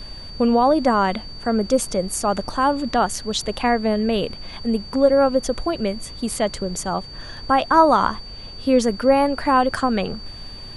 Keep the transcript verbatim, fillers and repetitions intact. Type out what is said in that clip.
When Wally Dodd, from a distance, saw the cloud of dust which the caravan made, and the glitter of its appointments, he said to himself, "By Allah, here's a grand crowd coming."